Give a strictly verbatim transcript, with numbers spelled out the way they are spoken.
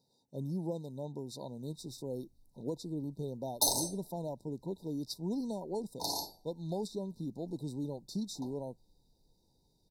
and you run the numbers on an interest rate and what you're going to be paying back, you're going to find out pretty quickly it's really not worth it. But most young people, because we don't teach you, and our